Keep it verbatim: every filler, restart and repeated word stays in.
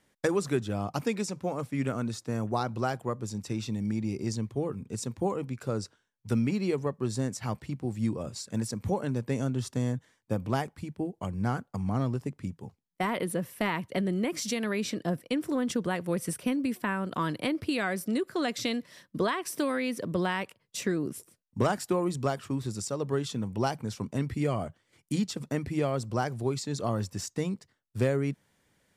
Hey, what's good, y'all? I think it's important for you to understand why black representation in media is important. It's important because the media represents how people view us. And it's important that they understand that black people are not a monolithic people. That is a fact. And the next generation of influential black voices can be found on N P R's new collection, Black Stories, Black Truths. Black Stories, Black Truths is a celebration of blackness from N P R. Each of N P R's black voices are as distinct, varied,